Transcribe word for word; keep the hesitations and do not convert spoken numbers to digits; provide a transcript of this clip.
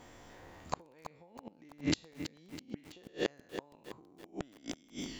Koh Eng Hoon, Lee Cherng Yee Richard and Ong Koh Bee